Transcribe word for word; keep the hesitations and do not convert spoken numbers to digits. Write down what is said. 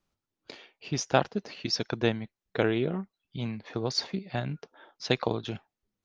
He started his academic career in philosophy and psychology.